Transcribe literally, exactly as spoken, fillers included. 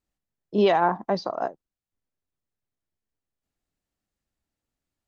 Yeah, I saw that.